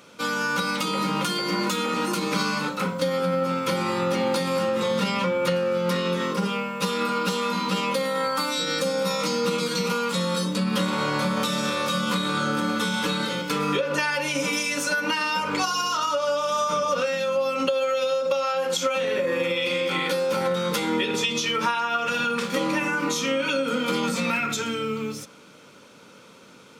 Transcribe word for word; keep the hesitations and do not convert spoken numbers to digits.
How to pick and choose and how to